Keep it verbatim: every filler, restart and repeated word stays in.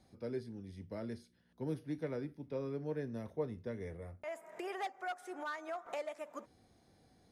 estatales y municipales, como explica la diputada de Morena, Juanita Guerra. A partir del próximo año, el Ejecutivo